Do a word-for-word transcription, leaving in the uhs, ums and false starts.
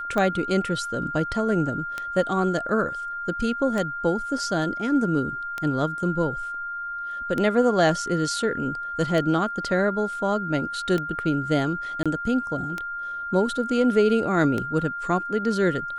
tried to interest them by telling them that on the earth the people had both the sun and the moon and loved them both. But nevertheless it is certain that had not the terrible fog bank stood between them and the Pink Land, most of the invading army would have promptly deserted